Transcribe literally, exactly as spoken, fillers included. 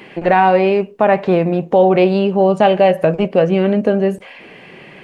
grave para que mi pobre hijo salga de esta situación. Entonces,